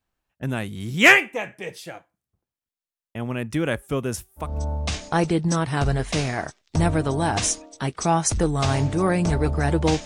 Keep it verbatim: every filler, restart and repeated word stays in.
And I yank that bitch up. And when I do it, I feel this fucking... I did not have an affair. Nevertheless, I crossed the line during a regrettable